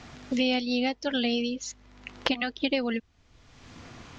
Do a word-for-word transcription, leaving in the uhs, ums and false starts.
The Alligator Ladies, que no quiere volver.